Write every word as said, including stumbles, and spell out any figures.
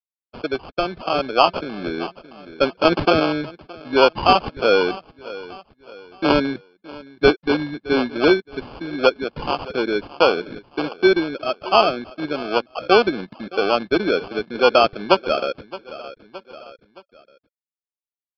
the sometimes often an unknown the passcode and the the the the the passcode is code including at times even recording people on video so that you can go back and look at it.